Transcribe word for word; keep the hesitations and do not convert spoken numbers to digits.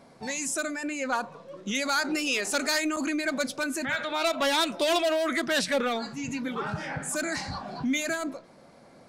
नहीं सर, मैंने ये बात ये बात नहीं है। सरकारी नौकरी मेरा बचपन से, मैं तुम्हारा बयान तोड़ मरोड़ के पेश कर रहा हूँ। जी जी बिल्कुल सर, मेरा